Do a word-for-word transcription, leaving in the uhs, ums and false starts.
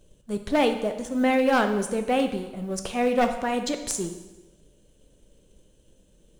They played that little Marianne was their baby and was carried off by a gypsy.